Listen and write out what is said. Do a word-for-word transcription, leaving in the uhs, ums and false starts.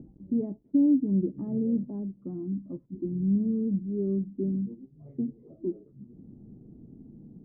He appears in the early background of the Neo Geo game "Thief Hook".